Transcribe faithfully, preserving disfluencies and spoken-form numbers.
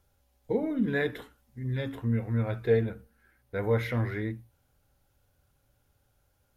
Oh! une lettre, une lettre, murmura-t-elle, la voix changée.